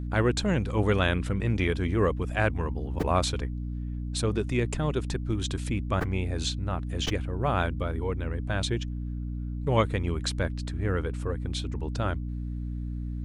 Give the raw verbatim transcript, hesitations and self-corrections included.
I returned overland from India to Europe with admirable velocity, so that the account of Tipu's defeat by me has not as yet arrived by the ordinary passage, nor can you expect to hear of it for a considerable time.